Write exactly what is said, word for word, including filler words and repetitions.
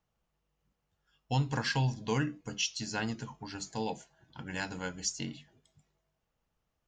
Он прошел вдоль почти занятых уже столов, оглядывая гостей.